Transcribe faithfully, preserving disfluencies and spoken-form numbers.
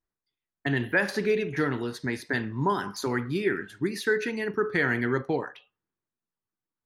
An investigative journalist may spend months or years researching and preparing a report.